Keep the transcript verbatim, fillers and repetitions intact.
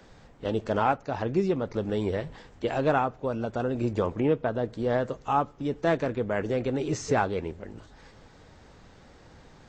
यानी कनात का हरगिज ये मतलब नहीं है कि अगर आपको अल्लाह ताला ने किसी झोंपड़ी में पैदा किया है तो आप ये तय करके बैठ जाएं कि नहीं इससे आगे नहीं बढ़ना।